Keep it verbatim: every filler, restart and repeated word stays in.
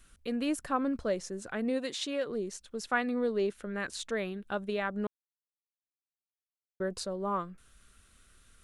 In these commonplaces, I knew that she, at least, was finding relief from that strain of the abnormal so long.